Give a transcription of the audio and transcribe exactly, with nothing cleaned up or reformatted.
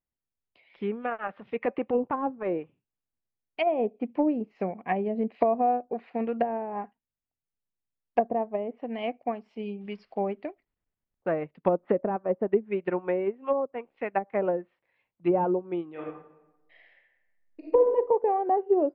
Que massa. Fica tipo um pavê. É, tipo isso. Aí a gente forra o fundo da, da travessa, né, com esse biscoito. Certo. Pode ser travessa de vidro mesmo ou tem que ser daquelas de alumínio? E pode ser qualquer uma das duas.